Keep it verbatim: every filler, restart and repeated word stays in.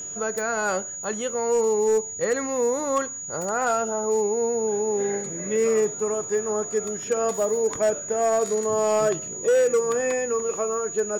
בקר אל יראו אל מול ההוא. תמיד תורתנו הקדושה ברוך אתה אדוני אלוהינו מלחמה שנתן